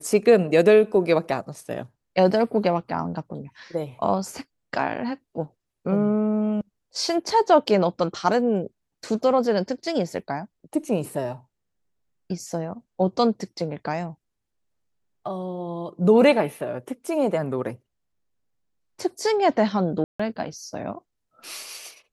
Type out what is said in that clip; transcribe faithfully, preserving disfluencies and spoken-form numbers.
지금 여덟 곡에밖에 안 왔어요. 여덟 곡에밖에 안 갔군요. 네. 어, 색깔 했고. 음. 음, 신체적인 어떤 다른 두드러지는 특징이 있을까요? 특징이 있어요. 있어요. 어떤 특징일까요? 어, 노래가 있어요. 특징에 대한 노래. 특징에 대한 노래가 있어요.